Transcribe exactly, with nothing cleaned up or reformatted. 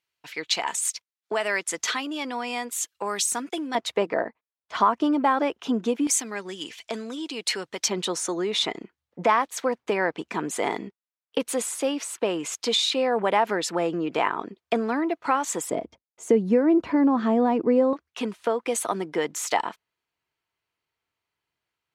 off your chest. Whether it's a tiny annoyance or something much bigger, talking about it can give you some relief and lead you to a potential solution. That's where therapy comes in. It's a safe space to share whatever's weighing you down and learn to process it so your internal highlight reel can focus on the good stuff.